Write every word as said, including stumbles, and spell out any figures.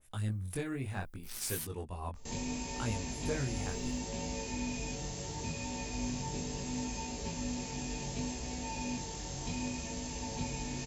I am very happy, said Little Bob. I am very happy.